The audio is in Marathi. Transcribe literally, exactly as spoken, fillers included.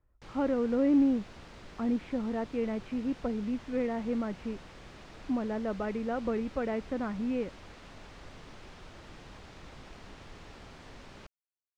हरवलोय मी आणि शहरात येण्याची ही पहिलीच वेळ आहे माझी. मला लबाडीला बळी पडायचं नाहीये.